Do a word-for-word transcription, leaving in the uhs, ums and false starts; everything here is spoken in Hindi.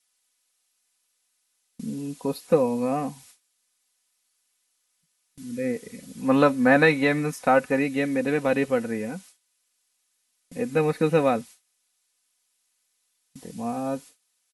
हम्म, कुछ तो होगा। अरे मतलब मैंने गेम स्टार्ट करी, गेम मेरे पे भारी पड़ रही है। इतना मुश्किल सवाल। दिमाग।